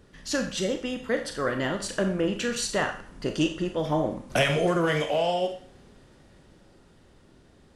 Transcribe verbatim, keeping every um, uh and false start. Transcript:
So J B Pritzker announced a major step to keep people home. I am ordering all